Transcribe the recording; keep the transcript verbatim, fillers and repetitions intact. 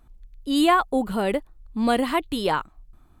इया उघड मऱ्हाटिया।